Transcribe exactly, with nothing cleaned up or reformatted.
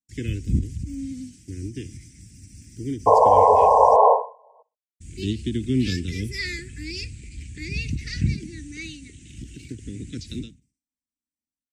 つけられたの？うん、なんで？どこにつけられたの？レイフェル軍団だろ？あれ？あれカメじゃないの。お母ちゃんだ。